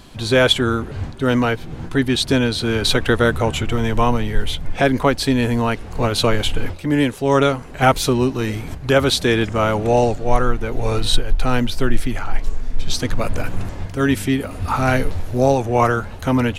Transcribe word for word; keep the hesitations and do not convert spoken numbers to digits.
Disaster during my previous stint as the Secretary of Agriculture during the Obama years. Hadn't quite seen anything like what I saw yesterday. Community in Florida, absolutely devastated by a wall of water that was at times thirty feet high. Just think about that. thirty feet high wall of water coming at